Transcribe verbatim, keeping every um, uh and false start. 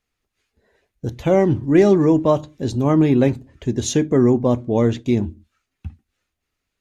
The term "Rail Robot" is normally linked to the "Super Robot Wars" game.